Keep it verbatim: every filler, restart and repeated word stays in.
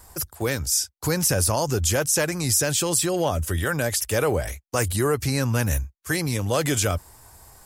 with Quince. Quince has all the jet-setting essentials you'll want for your next getaway, like European linen, premium luggage up.